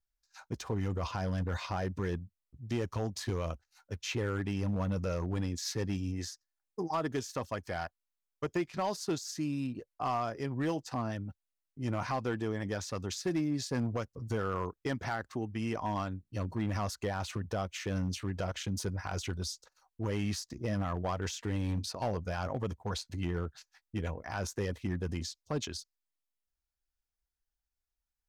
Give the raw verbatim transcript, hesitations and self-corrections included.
a Toyota Highlander hybrid vehicle to a, a charity in one of the winning cities. A lot of good stuff like that. But they can also see uh, in real time, you know, how they're doing against other cities and what their impact will be on, you know, greenhouse gas reductions, reductions in hazardous waste in our water streams, all of that over the course of the year, you know, as they adhere to these pledges.